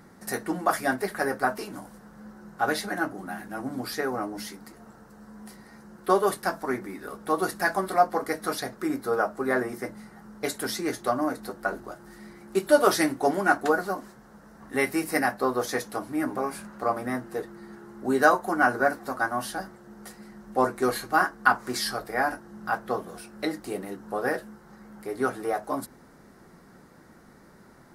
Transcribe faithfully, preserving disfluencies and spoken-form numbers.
tumba gigantesca de platino. A ver si ven alguna, en algún museo o en algún sitio. Todo está prohibido, todo está controlado porque estos espíritus de la oscuridad le dicen esto sí, esto no, esto tal cual. Y todos en común acuerdo les dicen a todos estos miembros prominentes, cuidado con Alberto Canosa porque os va a pisotear a todos. Él tiene el poder que Dios le ha concedido.